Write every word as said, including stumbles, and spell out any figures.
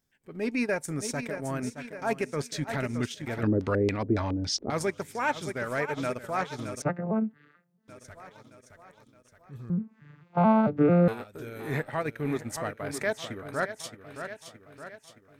But maybe that's in the maybe second one. The second I get those two kind of mushed together in my brain, I'll be honest. I was like, the Flash is like there, the right? But no, the Flash is in the second one. No, the second one. No, the second one. No, the second one. Mm-hmm. Uh, the Harley Quinn was inspired by a sketch. You were correct.